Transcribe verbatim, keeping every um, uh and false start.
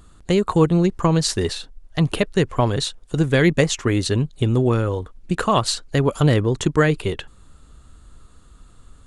They accordingly promised this, and kept their promise for the very best reason in the world, because they were unable to break it.